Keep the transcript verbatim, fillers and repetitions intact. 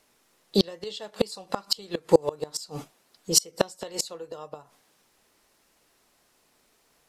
Il a déjà pris son parti, le pauvre garçon, il s'est installé sur le grabat.